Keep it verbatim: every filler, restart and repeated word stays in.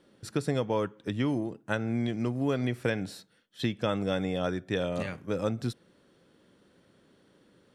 discussing about you and నువ్వు and నీ friends Srikanth గానీ ఆదిత్య